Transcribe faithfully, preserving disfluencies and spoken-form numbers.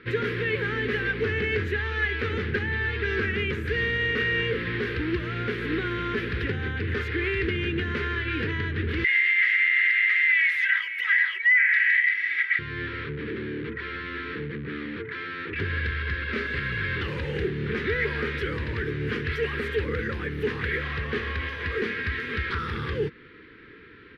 Just behind that which I could vaguely see was my God screaming I had the key. So follow me! Oh, my God, drops for a light fire.